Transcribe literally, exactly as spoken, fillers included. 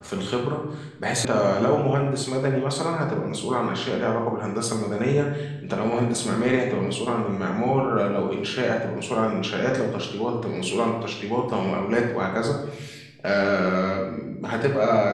في الخبرة، بحيث انت لو مهندس مدني مثلا هتبقى مسؤول عن اشياء ليها علاقة بالهندسة المدنية، انت لو مهندس معماري هتبقى مسؤول عن المعمار، لو انشاء هتبقى مسؤول عن الانشاءات، لو تشطيبات هتبقى مسؤول عن التشطيبات، لو مقاولات وهكذا. آه، هتبقى